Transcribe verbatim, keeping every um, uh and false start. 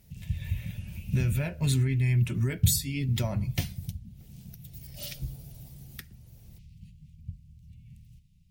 The event was renamed Rip-C Donny.